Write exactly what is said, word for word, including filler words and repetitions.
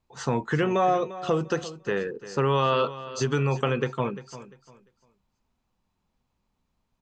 その車買うときって、それは自分のお金で買うんですか？